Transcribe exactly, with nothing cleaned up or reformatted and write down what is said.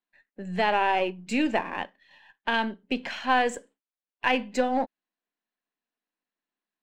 that I do that um, because I don't